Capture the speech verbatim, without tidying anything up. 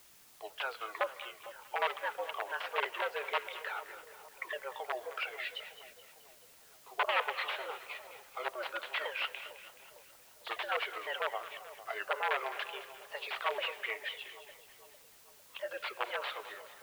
Podczas wędrówki ork na swojej drodze wielki kamień, który blokował mu przejście. Próbował go przesunąć, ale był zbyt ciężki. Zaczynał się dezerwować, a jego małe rączki zaciskały się w pięści. Wtedy przypomniał sobie,